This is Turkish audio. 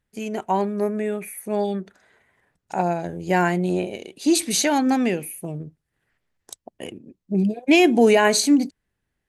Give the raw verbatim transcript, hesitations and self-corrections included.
dediğini anlamıyorsun. Eee, yani hiçbir şey anlamıyorsun. E, Ne bu yani şimdi